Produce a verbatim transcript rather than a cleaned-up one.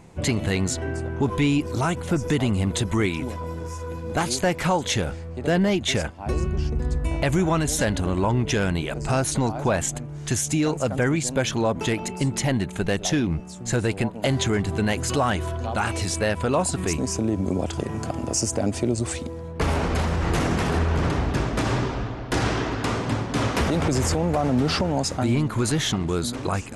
things would be like forbidding him to breathe. That's their culture, their nature. Everyone is sent on a long journey, a personal quest, to steal a very special object intended for their tomb, so they can enter into the next life. That is their philosophy. Das ist deren Philosophie. The Inquisition was like